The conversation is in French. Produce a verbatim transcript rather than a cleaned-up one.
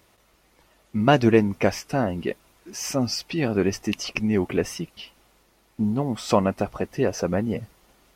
Madeleine Castingue s'inspire de l'esthétique néoclassique, non sans l'interpréter à sa manière.